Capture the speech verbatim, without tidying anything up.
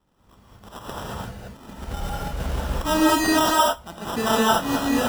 私は